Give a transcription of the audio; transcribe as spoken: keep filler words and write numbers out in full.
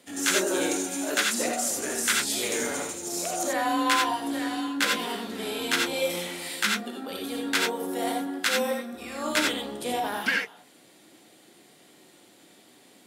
Send me a text message here. Stop, wait a minute. The way you move that hurt, you didn't get.